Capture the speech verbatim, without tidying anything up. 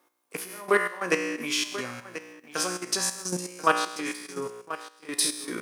if you're aware of one day, you should be on it. It just doesn't take much to, much to, to